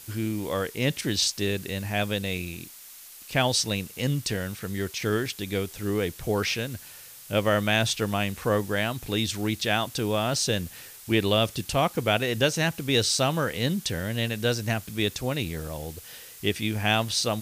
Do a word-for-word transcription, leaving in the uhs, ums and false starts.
who are interested in having a counseling intern from your church to go through a portion of our mastermind program, please reach out to us, and we'd love to talk about it. It doesn't have to be a summer intern, and it doesn't have to be a twenty-year-old. If you have some